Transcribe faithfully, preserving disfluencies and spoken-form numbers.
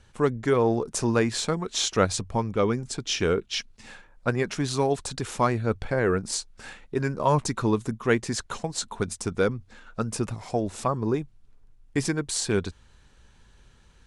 for a girl to lay so much stress upon going to church, and yet resolve to defy her parents in an article of the greatest consequence to them and to the whole family, is an absurdity.